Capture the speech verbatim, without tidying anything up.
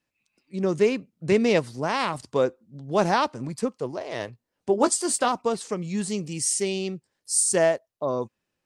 you know, they, they may have laughed, but what happened? We took the land. But what's to stop us from using these same set of